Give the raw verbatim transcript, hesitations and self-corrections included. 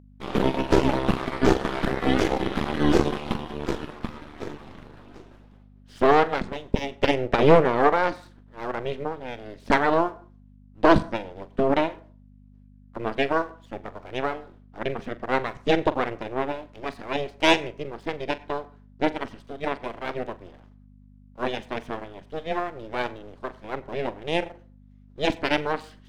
Son las veinte y treinta y una horas, ahora mismo, del sábado doce de octubre. Como os digo, soy Paco Caníbal, abrimos el programa ciento cuarenta y nueve, que ya sabéis que emitimos en directo desde los estudios de Radio Utopía. Hoy estoy sobre el estudio, ni Dani ni Jorge han podido venir, y esperemos